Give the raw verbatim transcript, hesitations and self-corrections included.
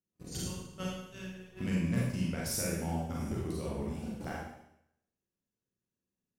منتی بر سر ما هم بگذارید.